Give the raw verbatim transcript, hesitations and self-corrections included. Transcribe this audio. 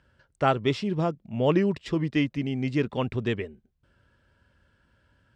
তার বেশিরভাগ মলিউড ছবিতেই তিনি নিজের কণ্ঠ দেবেন।